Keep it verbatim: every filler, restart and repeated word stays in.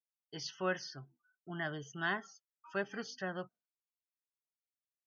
esfuerzo, una vez más, fue frustrado